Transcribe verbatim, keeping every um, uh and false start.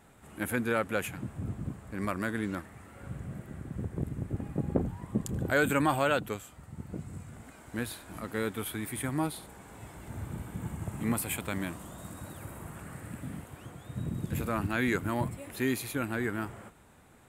enfrente de la playa. El mar, mirá qué lindo. Hay otros más baratos. ¿Ves? Acá hay otros edificios más. Y más allá también. Allá están los navíos, mirá. Sí, sí, sí, los navíos, mirá.